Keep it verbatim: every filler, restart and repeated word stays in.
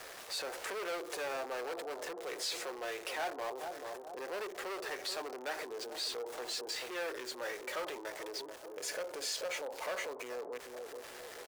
So I've printed out uh, my one-to-one templates from my C A D model, and I've already prototyped some of the mechanisms. So for instance, here is my counting mechanism. It's got this special partial gear with